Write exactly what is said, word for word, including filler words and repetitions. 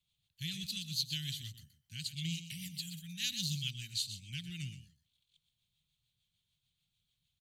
Hey, yo, what's up? This is Darius Rucker. That's me and Jennifer Nettles on my latest song, Never in a War.